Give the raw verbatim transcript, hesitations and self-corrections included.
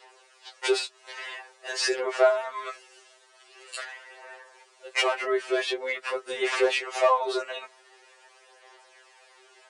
just instead of um, trying to refresh it, we put the reflection files and then